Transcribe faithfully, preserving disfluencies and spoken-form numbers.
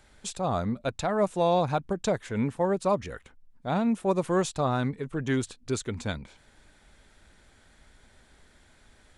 This time, a teraflaw had protection for its object, and for the first time it produced discontent.